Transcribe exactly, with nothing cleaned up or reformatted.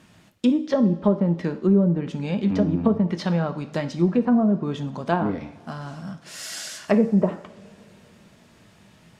일 점 이 퍼센트 의원들 중에 일 점 이 퍼센트 음. 참여하고 있다. 이제 요게 상황을 보여주는 거다. 예. 아, 알겠습니다.